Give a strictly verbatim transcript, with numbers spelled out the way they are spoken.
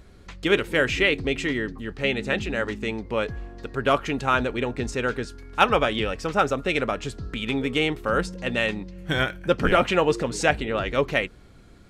give it a fair shake. Make sure you're you're paying attention to everything, but the production time that we don't consider, because I don't know about you, like sometimes I'm thinking about just beating the game first, and then the production yeah. almost comes second. You're like, okay,